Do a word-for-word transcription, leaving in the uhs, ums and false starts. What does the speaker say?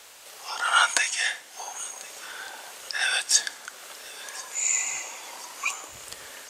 Aranandaki. Evet.